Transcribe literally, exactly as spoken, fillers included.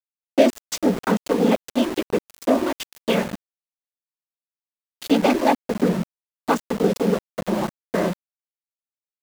This too punctually attended with so much care. She then left the room, possibly to look for the lost bird.